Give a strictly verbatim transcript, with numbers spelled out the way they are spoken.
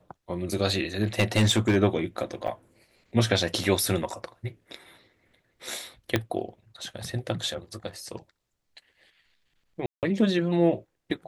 難しいですよね。て転職でどこ行くかとか、もしかしたら起業するのかとかね。結構、確かに選択肢は難しそう。でも割と自分も結